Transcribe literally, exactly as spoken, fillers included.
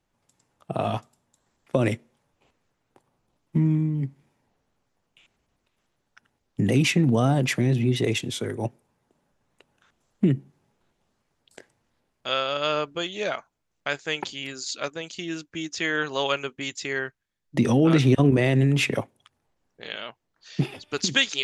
Ah, funny. Hmm. Nationwide Transmutation Circle. Hmm. Uh, but yeah, I think he's I think he's B tier, low end of B tier. The Uh, oldest young man in the show. yeah. But speaking